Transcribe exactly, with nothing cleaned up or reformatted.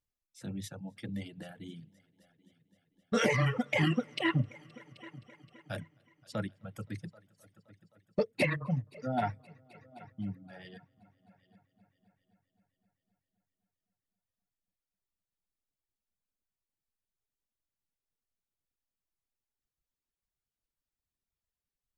Sebisa mungkin dihindari. Sorry, batuk dikit. Ah, gila ya.